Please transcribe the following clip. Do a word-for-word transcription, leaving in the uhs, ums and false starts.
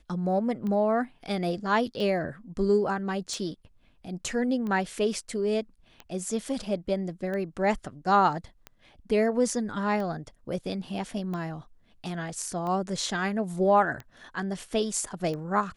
A moment more, and a light air blew on my cheek, and turning my face to it, as if it had been the very breath of God, there was an island within half a mile, and I saw the shine of water on the face of a rock